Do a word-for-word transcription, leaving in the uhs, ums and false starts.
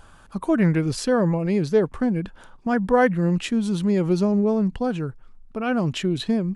According to the ceremony as there printed, my bridegroom chooses me of his own will and pleasure, but I don't choose him.